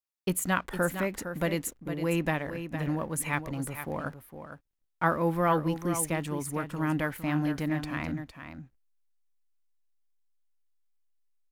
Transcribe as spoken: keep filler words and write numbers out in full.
It's not perfect, it's not perfect but it's but way, it's better way better than what was, happening, what was before. happening before. Our overall, our weekly, overall schedules weekly schedules work around our family, around dinner, our family time. dinner time.